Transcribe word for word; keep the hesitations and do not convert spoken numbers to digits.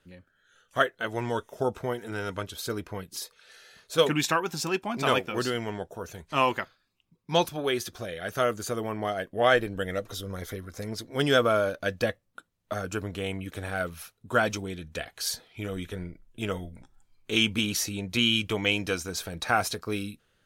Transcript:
game. All right, I have one more core point and then a bunch of silly points. So, could we start with the silly points? No, I like those. We're doing one more core thing. Oh, okay. Multiple ways to play. I thought of this other one, why I, why I didn't bring it up, because it was one of my favorite things. When you have a, a deck-driven uh, game, you can have graduated decks. You know, you can, you know, A, B, C, and D. Domain does this fantastically.